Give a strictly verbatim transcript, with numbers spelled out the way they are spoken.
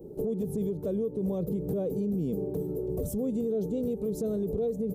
Ходятся вертолеты марки К и МИ. В свой день рождения профессиональный праздник